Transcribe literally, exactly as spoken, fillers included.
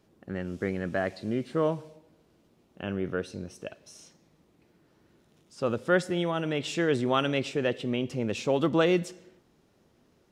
and then bringing it back to neutral and reversing the steps. So the first thing you want to make sure is you want to make sure that you maintain the shoulder blades